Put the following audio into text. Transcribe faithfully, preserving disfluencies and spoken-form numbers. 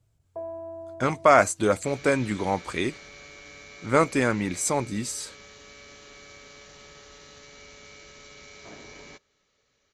Impasse de la Fontaine du Grand Pré, vingt et un mille cent dix